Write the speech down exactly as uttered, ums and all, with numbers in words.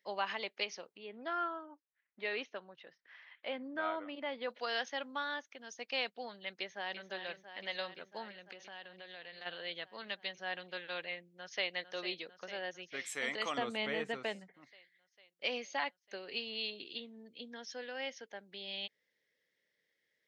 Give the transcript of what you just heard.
o bájale peso. Y él, no, yo he visto muchos. Eh, no, Claro, mira, yo puedo hacer más, que no sé qué, pum, le empieza a dar un dolor en el hombro, pum, le empieza a dar un dolor en la rodilla, pum, le empieza a dar un dolor en, no sé, en el tobillo, cosas así. se exceden Entonces con los también es pesos. depende. Exacto, y, y, y no solo eso, también